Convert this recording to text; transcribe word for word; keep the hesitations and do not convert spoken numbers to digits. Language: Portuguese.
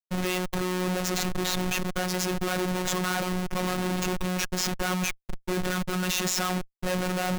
Dentro das instituições, as exemplares Bolsonaro, falando juntos, precisamos, entrando na exceção, é verdade,